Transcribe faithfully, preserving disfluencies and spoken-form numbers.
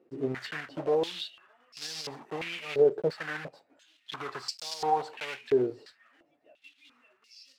Infinity Balls, name of any other consonant to get a Star Wars characters.